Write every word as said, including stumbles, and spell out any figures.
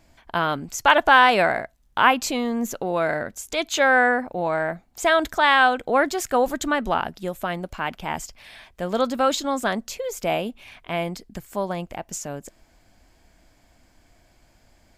um, Spotify or iTunes or Stitcher or SoundCloud, or just go over to my blog. You'll find the podcast, the little devotionals on Tuesday, and the full-length episodes